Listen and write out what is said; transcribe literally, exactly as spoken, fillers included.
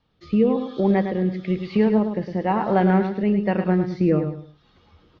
una transcripció del que serà la nostra intervenció.